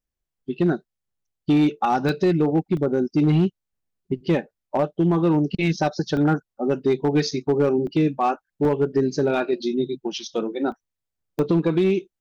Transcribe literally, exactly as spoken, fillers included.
ठीक है ना, कि आदतें लोगों की बदलती नहीं। ठीक है। और तुम अगर उनके हिसाब से चलना अगर देखोगे सीखोगे और उनके बात को अगर दिल से लगा के जीने की कोशिश करोगे ना, तो तुम कभी